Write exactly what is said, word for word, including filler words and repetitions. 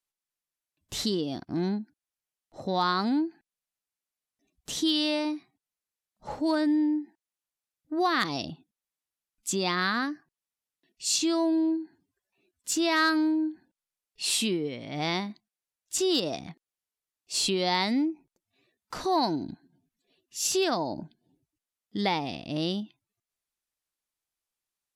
挺、黄、贴、婚、外、夹、胸、将、雪、借、悬、控、秀、垒。